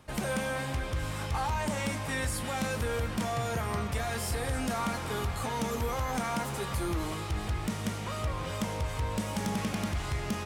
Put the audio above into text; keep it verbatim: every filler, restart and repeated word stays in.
I hate this weather, but I'm guessing that the cold will have to do.